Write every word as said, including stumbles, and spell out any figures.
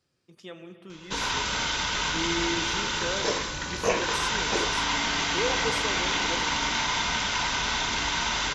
E tinha muito isso de gincana de feira de ciências. Eu, pessoalmente,